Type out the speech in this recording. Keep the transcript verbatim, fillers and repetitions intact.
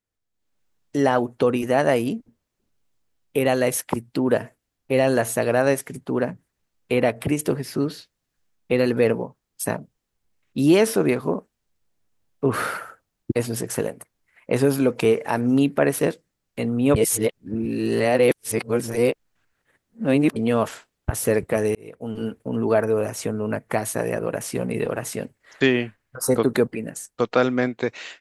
La autoridad ahí era la escritura, era la sagrada escritura, era Cristo Jesús, era el verbo. O sea, y eso, viejo, uf, eso es excelente. Eso es lo que, a mi parecer, en mi opinión, le haré no hay Señor acerca de un, un lugar de oración, una casa de adoración y de oración. Sí, No sé, to- ¿tú qué opinas? totalmente.